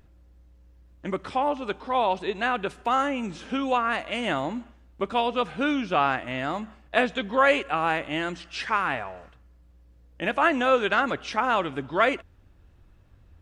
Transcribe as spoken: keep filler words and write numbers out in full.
And because of the cross, it now defines who I am because of whose I am as the great I am's child. And if I know that I'm a child of the great